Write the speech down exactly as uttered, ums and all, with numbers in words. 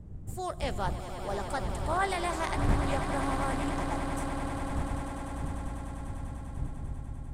forever. ولقد قال لها أنه يكرهها للأبد.